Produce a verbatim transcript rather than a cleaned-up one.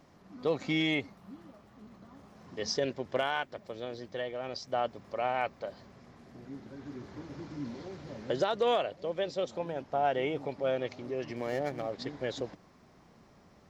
Tô aqui descendo pro Prata, fazendo as entregas lá na cidade do Prata. Isadora, tô vendo seus comentários aí, acompanhando aqui em Deus de Manhã, na hora que você começou